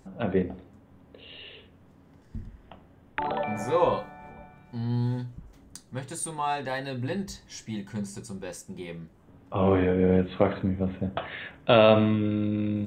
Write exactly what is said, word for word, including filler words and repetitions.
erwähnen. So. Hm. Möchtest du mal deine Blindspielkünste zum Besten geben? Oh ja, ja, jetzt fragst du mich was her. Ähm,